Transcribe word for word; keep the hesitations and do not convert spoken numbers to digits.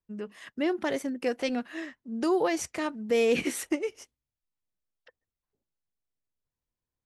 Mesmo parecendo que eu tenho duas cabeças.